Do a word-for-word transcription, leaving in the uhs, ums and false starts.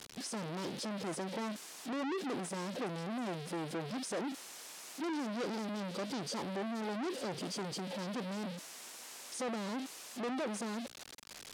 giảm mạnh trong thời gian qua, đưa mức định giá của nhóm này về vùng hấp dẫn. Ngân hàng hiện là ngành có tỷ trọng vốn hóa lớn nhất ở thị trường chứng khoán Việt Nam. Do đó, biến động giá